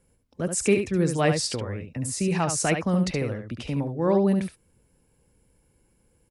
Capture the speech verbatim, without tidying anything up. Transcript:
Let's skate through his life story and see how Cyclone Taylor became a whirlwind